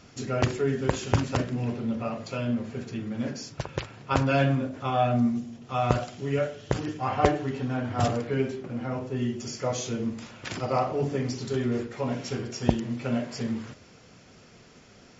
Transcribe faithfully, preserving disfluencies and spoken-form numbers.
To go through this shouldn't take more than about ten or fifteen minutes, and then um, uh, we, we I hope we can then have a good and healthy discussion about all things to do with connectivity and connecting